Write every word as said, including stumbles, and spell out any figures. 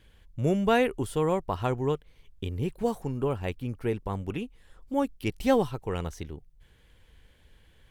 মুম্বাইৰ ওচৰৰ পাহাৰবোৰত এনেকুৱা সুন্দৰ হাইকিং ট্ৰেইল পাম বুলি মই কেতিয়াও আশা কৰা নাছিলোঁ।